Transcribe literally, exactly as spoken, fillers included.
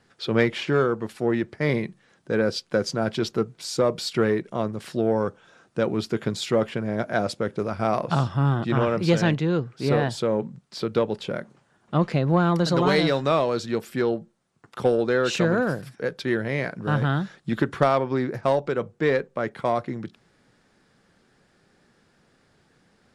So make sure before you paint that that's, that's not just the substrate on the floor that was the construction a- aspect of the house. Uh-huh, do you know uh, what I'm yes, saying? Yes, I do. Yeah. So, so, so double check. Okay, well, there's and a the lot way of... you'll know is you'll feel cold air sure. coming to your hand, right? Uh-huh. You could probably help it a bit by caulking